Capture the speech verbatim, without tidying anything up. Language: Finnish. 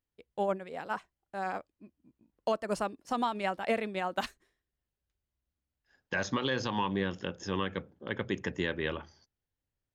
on vielä. Oletteko samaa mieltä, eri mieltä? Täsmälleen samaa mieltä, että se on aika, aika pitkä tie vielä.